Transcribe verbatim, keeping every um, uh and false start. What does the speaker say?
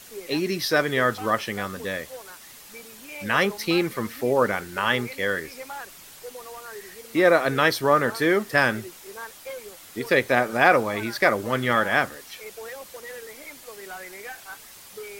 eighty-seven yards rushing on the day. nineteen from Ford on nine carries. He had a, a nice run or two, ten. You take that, that away, he's got a one-yard average.